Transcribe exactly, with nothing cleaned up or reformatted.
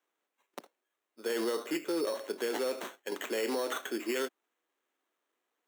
They were people of the desert and clamored to hear